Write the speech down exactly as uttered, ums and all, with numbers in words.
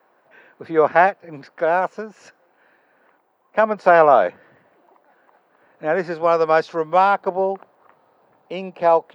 with your hat and glasses. Come and say hello. Now this is one of the most remarkable incalculable